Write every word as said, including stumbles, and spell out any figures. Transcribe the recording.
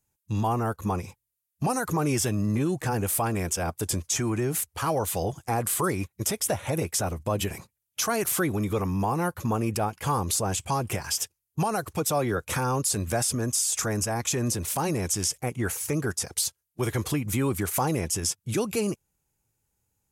Monarch Money. Monarch Money is a new kind of finance app that's intuitive, powerful, ad-free, and takes the headaches out of budgeting. Try it free when you go to monarchmoney.com slash podcast. Monarch puts all your accounts, investments, transactions, and finances at your fingertips. With a complete view of your finances, you'll gain